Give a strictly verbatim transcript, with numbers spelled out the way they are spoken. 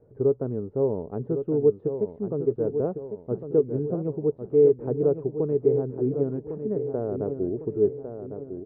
들었다면서 안철수 후보 측 핵심 관계자가 직접 윤석열 후보 측의 단일화 조건에 대한 의견을 타진했다라고 보도했다.